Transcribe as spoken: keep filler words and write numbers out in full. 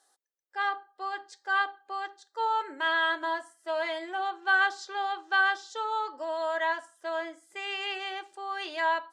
Kapocs, kapocs, kománasszony, lovas, lovas, sógorasszony, szél fújja